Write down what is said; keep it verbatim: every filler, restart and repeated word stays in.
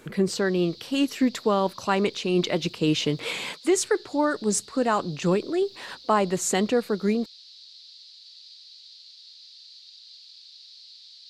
concerning K through twelve climate change education. This report was put out jointly by the Center for Green